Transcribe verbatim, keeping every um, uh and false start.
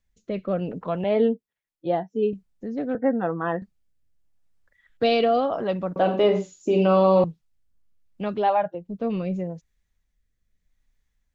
esté con, con él y así. Entonces yo creo que es normal. Pero lo importante es si no, no clavarte, justo como dices.